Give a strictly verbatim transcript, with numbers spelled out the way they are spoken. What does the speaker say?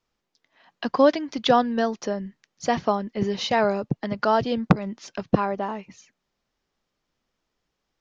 According to John Milton, Zephon is a cherub and a guardian prince of paradise.